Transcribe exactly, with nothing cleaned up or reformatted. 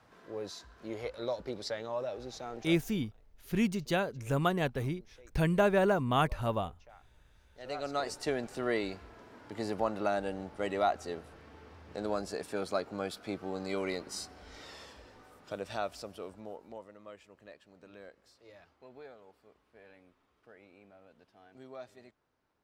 was you hit a lot of people saying, "Oh, that was a soundtrack." AC फ्रीजच्या जमान्यातही थंडाव्याला माठ हवा. I think on nights two and three, because of Wonderland and Radioactive, they're the ones that it feels like most people in the audience kind of have some sort of more more of an emotional connection with the lyrics. Yeah. Well, we were all feeling pretty emo at the time. We were feeling.